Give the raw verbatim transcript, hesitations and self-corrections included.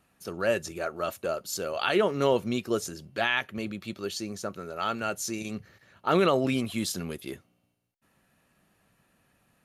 the Reds, he got roughed up. So I don't know if Mikolas is back. Maybe people are seeing something that I'm not seeing. I'm going to lean Houston with you.